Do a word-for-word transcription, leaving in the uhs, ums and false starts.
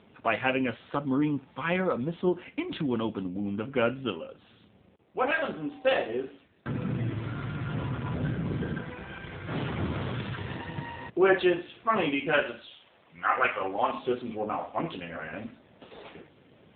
by having a submarine fire a missile into an open wound of Godzilla's. What happens instead is... Which is funny because it's not like the launch systems were malfunctioning or anything.